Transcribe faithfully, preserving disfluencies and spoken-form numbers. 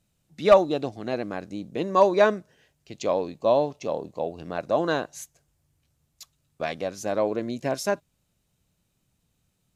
بیاید و هنر مردی بنمایم، که جایگاه جایگاه مردان است. و اگر ضراره می ترسد